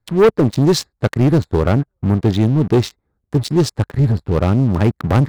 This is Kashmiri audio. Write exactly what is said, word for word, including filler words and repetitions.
تِمو تٔمۍ سٕندِس تقریرس دوران منتظمینو دٔسۍ تٔمۍ سٕندِس تقریرس دوران مایک بند